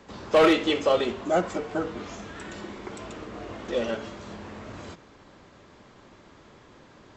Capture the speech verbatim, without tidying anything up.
Sorry, Jim, sorry. That's the purpose. Yeah.